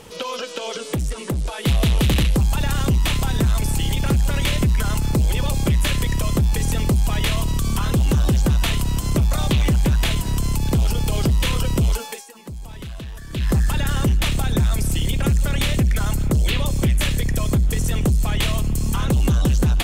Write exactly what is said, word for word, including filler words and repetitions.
Тоже, тоже песен поет. По полям, по полям, синий трактор едет к нам. У него в прицепе кто-то песенку поет. А ну, малыш, давай, попробуй отгадай. Тоже, тоже, тоже, тоже песенку поет. По полям, по полям, синий трактор едет к нам. У него в прицепе кто-то песенку поет. А ну, малыш, давай.